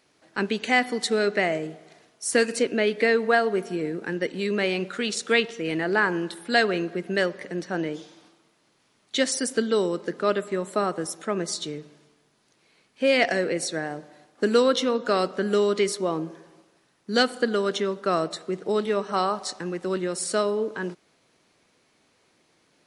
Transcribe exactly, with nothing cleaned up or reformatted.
And be careful to obey, so that it may go well with you and that you may increase greatly in a land flowing with milk and honey, just as the Lord, the God of your fathers, promised you. Hear, O Israel, the Lord your God, the Lord is one. Love the Lord your God with all your heart and with all your soul and